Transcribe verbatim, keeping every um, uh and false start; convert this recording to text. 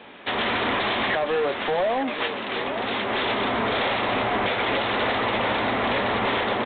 Cover with foil.